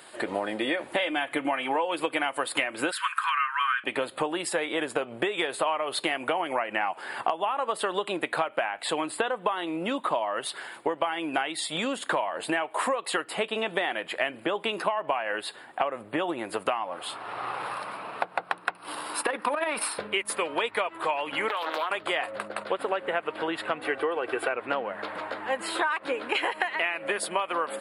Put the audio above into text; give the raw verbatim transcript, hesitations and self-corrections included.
Good morning to you. Hey, Matt, good morning. We're always looking out for scams. This one caught our eye because police say it is the biggest auto scam going right now. A lot of us are looking to cut back, so instead of buying new cars, we're buying nice used cars. Now, crooks are taking advantage and bilking car buyers out of billions of dollars. State police! It's the wake-up call you don't want to get. What's it like to have the police come to your door like this out of nowhere? It's shocking. And this mother of